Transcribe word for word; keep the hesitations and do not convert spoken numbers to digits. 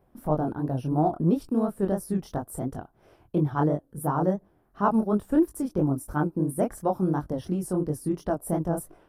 fordern Engagement nicht nur für das Südstadtcenter. In Halle-Saale haben rund fünfzig Demonstranten sechs Wochen nach der Schließung des Südstadtcenters